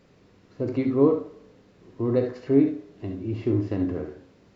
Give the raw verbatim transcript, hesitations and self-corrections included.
Circuit Road Rodyk Street and Yishun Central